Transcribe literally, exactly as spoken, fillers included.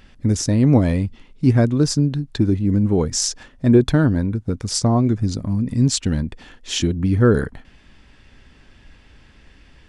In the same way, he had listened to the human voice and determined that the song of his own instrument should be heard.